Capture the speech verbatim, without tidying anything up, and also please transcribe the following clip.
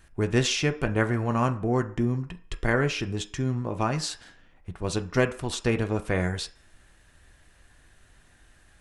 Were this ship and everyone on board doomed to perish in this tomb of ice? It was a dreadful state of affairs.